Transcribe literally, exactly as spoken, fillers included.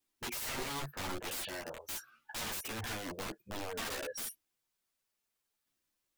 We see him from the shadows, asking him what year it is.